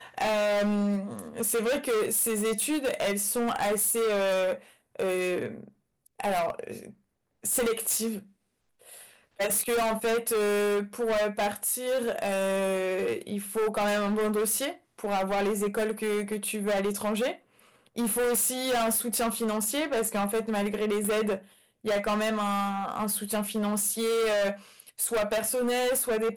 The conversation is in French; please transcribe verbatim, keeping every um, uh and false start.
Euh, c'est vrai que ces études, elles sont assez, euh, euh, alors, euh, sélectives. Parce que en fait, euh, pour euh, partir, euh, il faut quand même un bon dossier pour avoir les écoles que, que tu veux à l'étranger. Il faut aussi un soutien financier parce qu'en fait, malgré les aides, il y a quand même un, un soutien financier, euh, soit personnel, soit des